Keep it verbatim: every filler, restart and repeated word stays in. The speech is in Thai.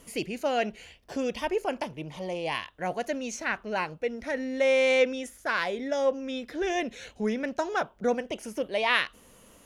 สีพี่เฟิร์นคือถ้าพี่เฟิร์นแต่งริมทะเลอ่ะเราก็จะมีฉากหลังเป็นทะเลมีสายลมมีคลื่นหุยมันต้องแบบโรแมนติกสุดๆเลยอ่ะ